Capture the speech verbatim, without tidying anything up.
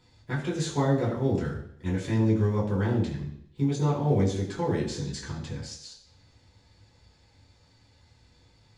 After the squire got older, and a family grew up around him, he was not always victorious in his contests.